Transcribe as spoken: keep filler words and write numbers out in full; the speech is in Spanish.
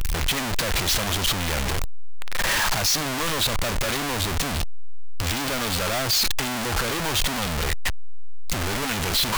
ochenta que estamos estudiando. Así no nos apartaremos de ti, vida nos darás e invocaremos tu nombre. Y luego en el versículo